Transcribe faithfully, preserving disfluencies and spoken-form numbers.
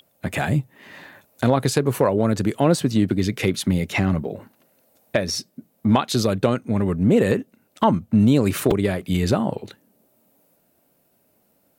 okay? And like I said before, I wanted to be honest with you because it keeps me accountable. As much as I don't want to admit it, I'm nearly forty-eight years old.